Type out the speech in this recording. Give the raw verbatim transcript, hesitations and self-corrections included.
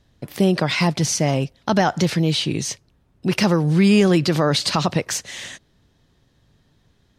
think or have to say about different issues. We cover really diverse topics.